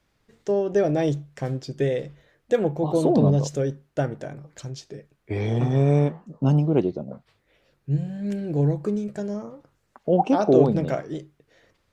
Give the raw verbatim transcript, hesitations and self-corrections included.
トではない感じで、でも高あ、校のそうなんだ。友達と行ったみたいな感じで。ええ、何人ぐらいでいたの？うーん、ご、ろくにんかな。お、結あと、構多いね。なんかい、